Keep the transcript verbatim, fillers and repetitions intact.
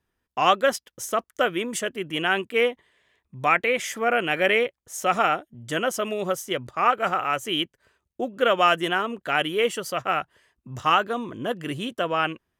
August सप्तविंशतिदिनाङ्के बाटेश्वरनगरे सः जनसमूहस्य भागः आसीत्, उग्रवादिनां कार्येषु सः भागं न गृहीतवान् इति।